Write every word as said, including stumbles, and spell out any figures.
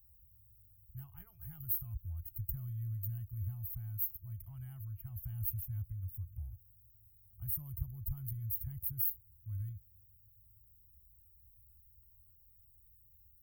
Now, I don't have a stopwatch to tell you exactly how fast, like on average, how fast they're snapping the football. I saw a couple of times against Texas where they